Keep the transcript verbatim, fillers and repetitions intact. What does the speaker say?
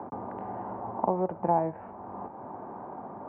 овердрайв